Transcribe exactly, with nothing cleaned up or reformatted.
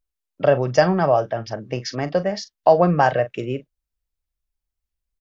Rebutjant una volta els antics mètodes, Owen va readquirir